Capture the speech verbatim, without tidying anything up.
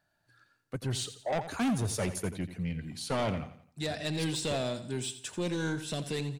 But there's all kinds of sites that do communities, so I don't know. Yeah, and there's uh, there's Twitter something